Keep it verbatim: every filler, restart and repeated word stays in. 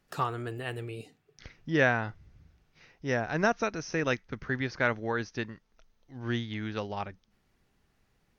Kahneman enemy. Yeah. Yeah, and that's not to say like the previous God of Wars didn't reuse a lot of